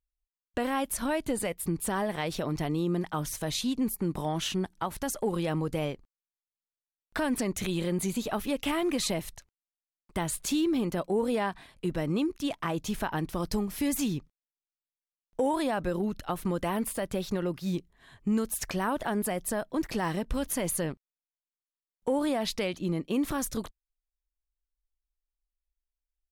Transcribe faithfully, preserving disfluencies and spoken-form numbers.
Bereits heute setzen zahlreiche Unternehmen aus verschiedensten Branchen auf das Oria-Modell. Konzentrieren Sie sich auf Ihr Kerngeschäft. Das Team hinter Oria übernimmt die I T-Verantwortung für Sie. Oria beruht auf modernster Technologie, nutzt Cloud-Ansätze und klare Prozesse. Oria stellt Ihnen Infrastruktur